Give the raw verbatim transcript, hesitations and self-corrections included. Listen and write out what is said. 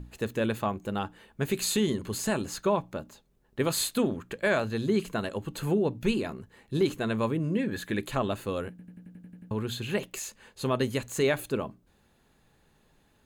efter elefanterna, men fick syn på sällskapet. Det var stort, ödleliknande och på två ben, liknande vad vi nu skulle kalla för Horus Rex, som hade gett sig efter dem.